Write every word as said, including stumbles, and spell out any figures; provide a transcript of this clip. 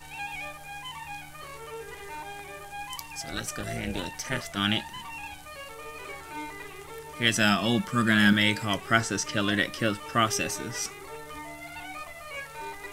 So let's go ahead and do a test on it. Here's an old program I made called Process Killer that kills processes.